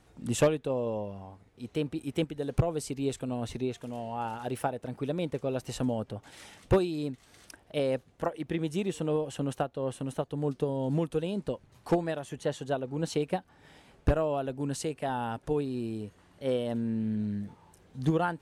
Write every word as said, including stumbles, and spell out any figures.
di solito i tempi, i tempi delle prove si riescono, si riescono a, a rifare tranquillamente con la stessa moto. Poi eh, pro, i primi giri sono, sono, stato, sono stato molto, molto lento, come era successo già a Laguna Seca, però a Laguna Seca poi ehm, durante